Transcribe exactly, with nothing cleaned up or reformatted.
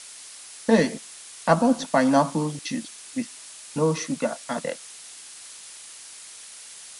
Hey, about pineapple juice with no sugar added.